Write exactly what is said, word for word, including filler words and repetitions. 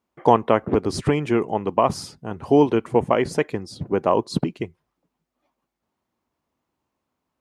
contact with a stranger on the bus and hold it for five seconds without speaking.